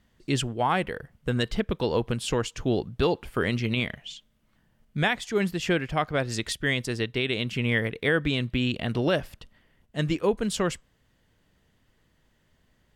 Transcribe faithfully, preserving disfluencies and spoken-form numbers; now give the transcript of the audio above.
is wider than the typical open source tool built for engineers. Max joins the show to talk about his experience as a data engineer at Airbnb and Lyft, and the open source